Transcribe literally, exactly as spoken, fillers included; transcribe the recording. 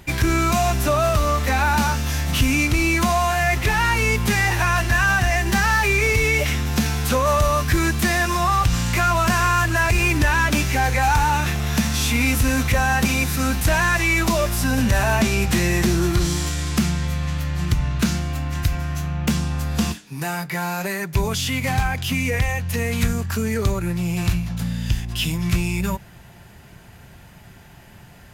音が君を描いて離れない、遠くても変わらない何かが静かに二人をつないでる。流れ星が消えてゆく夜に君の